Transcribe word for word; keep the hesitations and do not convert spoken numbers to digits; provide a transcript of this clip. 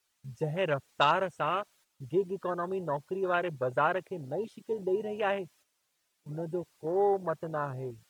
जंहिं रफ़्तार सां गिग इकोनॉमी नौकरीअ वारे बज़ार खे नईं शिकिल ॾेई रही आहे, उन जो को मत नाहे।